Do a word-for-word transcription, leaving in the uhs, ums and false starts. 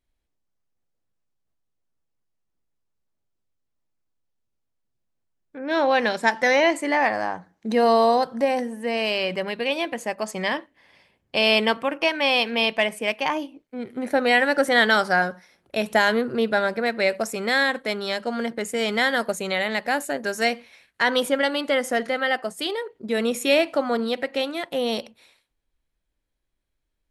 No, bueno, o sea, te voy a decir la verdad. Yo desde de muy pequeña empecé a cocinar. Eh, no porque me, me pareciera que, ay, m- mi familia no me cocina, no, o sea, estaba mi, mi mamá que me podía cocinar, tenía como una especie de nana o cocinera en la casa, entonces a mí siempre me interesó el tema de la cocina. Yo inicié como niña pequeña, eh,